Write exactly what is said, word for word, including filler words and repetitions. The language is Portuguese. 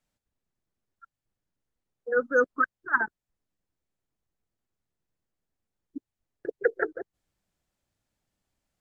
Eu, eu,